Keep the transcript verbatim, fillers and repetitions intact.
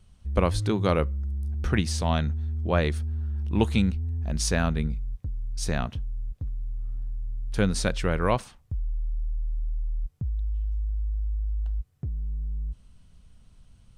but I've still got a pretty sine wave looking and sounding sound. Turn the saturator off.